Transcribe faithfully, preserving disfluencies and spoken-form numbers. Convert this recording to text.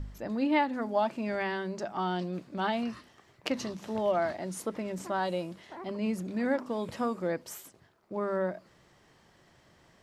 And we had her walking around on my kitchen floor and slipping and sliding, and these Miracle toe grips were